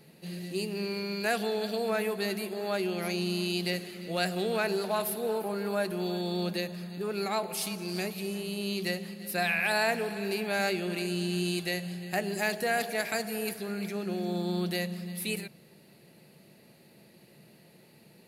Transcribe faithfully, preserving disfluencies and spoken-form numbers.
إنه هو يبدئ ويعيد وهو الغفور الودود ذو العرش المجيد فعال لما يريد هل أتاك حديث الجنود